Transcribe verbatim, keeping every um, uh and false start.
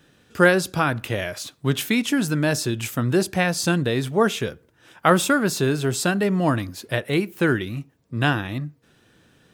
Pres Podcast, which features the message from this past Sunday's worship. Our services are Sunday mornings at eight thirty, nine,